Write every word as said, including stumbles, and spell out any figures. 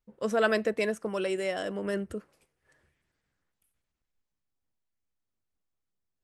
¿O solamente tienes como la idea de momento?